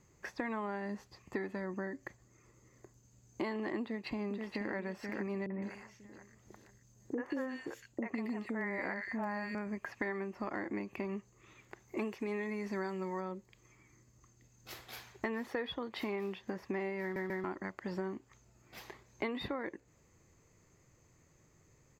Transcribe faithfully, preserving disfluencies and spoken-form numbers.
externalized through their work in the interchange to artist communities. This is a contemporary archive of experimental art making in communities around the world, and the social change this may or may not represent. In short,